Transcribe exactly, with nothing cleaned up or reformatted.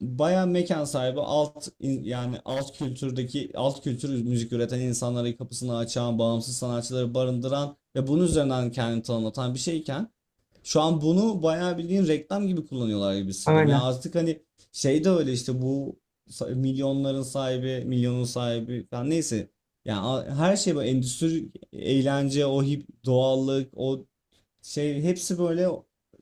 bayağı mekan sahibi alt in- yani alt kültürdeki alt kültür müzik üreten insanlara kapısını açan, bağımsız sanatçıları barındıran ve bunun üzerinden kendini tanımlatan bir şeyken şu an bunu bayağı bildiğin reklam gibi kullanıyorlar gibi hissediyorum. Yani Aynen. artık hani şey de öyle işte bu sa- milyonların sahibi, milyonun sahibi falan neyse. Yani a- her şey böyle endüstri, eğlence, o hip, doğallık, o şey hepsi böyle